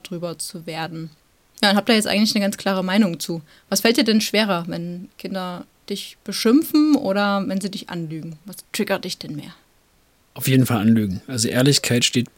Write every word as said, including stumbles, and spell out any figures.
drüber zu werden. Ja, und habt da jetzt eigentlich eine ganz klare Meinung zu. Was fällt dir denn schwerer, wenn Kinder dich beschimpfen oder wenn sie dich anlügen? Was triggert dich denn mehr? Auf jeden Fall anlügen. Also Ehrlichkeit steht